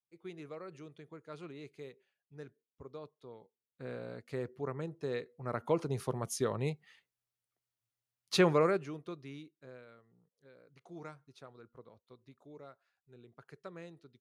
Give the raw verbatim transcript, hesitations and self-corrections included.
E quindi il valore aggiunto in quel caso lì è che nel prodotto, ehm, che è puramente una raccolta di informazioni, c'è un valore aggiunto di, ehm, ehm, di cura, diciamo, del prodotto, di cura nell'impacchettamento, di